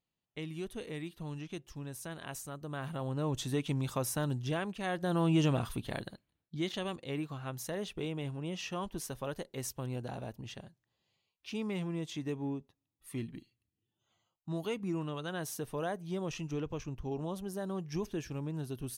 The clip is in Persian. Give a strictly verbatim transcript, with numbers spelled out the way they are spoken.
الیوت و اریک تا اونجا که تونستن اسناد و محرمانه و چیزایی که می‌خواستن رو جمع کردن و یه جا مخفی کردن. یه شبم اریک و همسرش به یه مهمونی شام تو سفارت اسپانیا دعوت میشن. کی مهمونی چیده بود؟ فیلبی. موقع بیرون اومدن از سفارت یه ماشین جلو پاشون ترمز میزنه و جفتشون رو میندازه تو